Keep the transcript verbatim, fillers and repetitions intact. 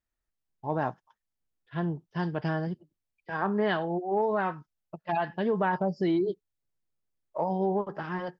เพราะแบบท่านท่านประธานาธิบดีทรัมป์เนี่ยโอ้โหแบบประกาศนโยบายภาษี โอ้ตายแล้ว